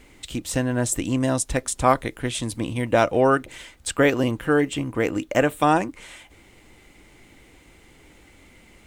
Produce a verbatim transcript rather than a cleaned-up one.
Keep sending us the emails, text talk at christians meet here dot org. It's greatly encouraging, greatly edifying.